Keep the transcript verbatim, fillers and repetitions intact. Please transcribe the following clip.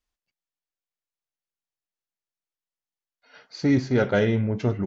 Sí, sí, acá hay muchos